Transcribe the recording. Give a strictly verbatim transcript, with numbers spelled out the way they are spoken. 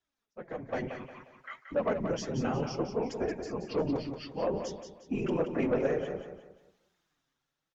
La campanya debat nacional sobre els drets dels homosexuals i la privadesa.